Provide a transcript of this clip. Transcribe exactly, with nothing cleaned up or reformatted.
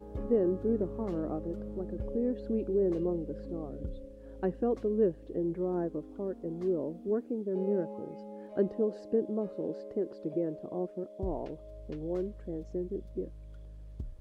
Then, through the horror of it, like a clear, sweet wind among the stars, I felt the lift and drive of heart and will working their miracles until spent muscles tensed again to offer all in one transcendent gift.